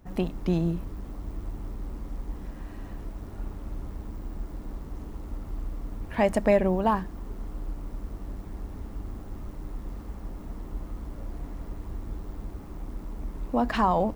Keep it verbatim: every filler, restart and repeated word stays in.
ติดีใครจะไปรู้ล่ะว่าเขา